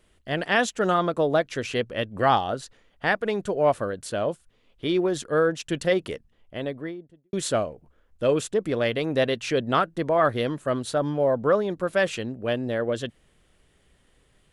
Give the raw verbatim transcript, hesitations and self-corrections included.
an astronomical lectureship at Graz happening to offer itself, he was urged to take it, and agreed to do so, though stipulating that it should not debar him from some more brilliant profession when there was a